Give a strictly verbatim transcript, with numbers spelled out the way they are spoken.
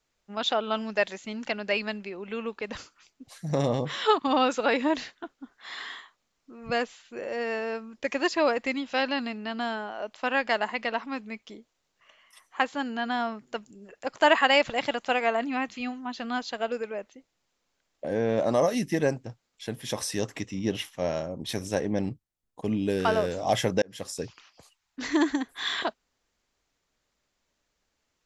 ما شاء الله المدرسين كانوا دايما بيقولوا له كده اه. وهو صغير. بس آه، انت كده شوقتني فعلا ان انا اتفرج على حاجة لأحمد مكي. حاسة ان انا، طب اقترح عليا في الاخر اتفرج على انهي واحد فيهم عشان انا هشغله دلوقتي. آه، انا رأيي طير انت، عشان في شخصيات كتير فمش هتزهقي من كل خلاص. آه، عشر دقايق بشخصية.